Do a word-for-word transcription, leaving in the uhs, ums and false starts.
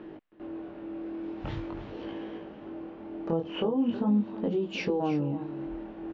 Под солнцем речами.